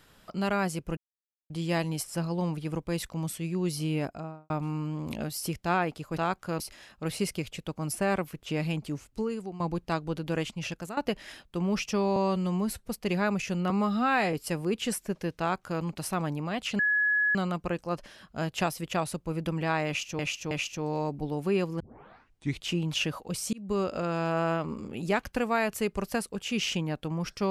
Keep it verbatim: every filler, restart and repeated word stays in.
наразі про діяльність загалом в Європейському Союзі всіх та якихось так російських чи то консерв, чи агентів впливу, мабуть, так буде доречніше казати, тому що ну ми спостерігаємо, що намагаються вичистити так, ну та сама Німеччина, наприклад, час від часу повідомляє, що що, що було виявлено тих чи інших осіб. Як триває цей процес очищення, тому що